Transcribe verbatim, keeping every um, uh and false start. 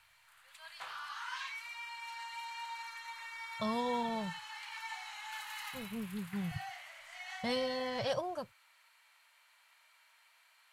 おー。うんうんうんうん。えー、え、音楽、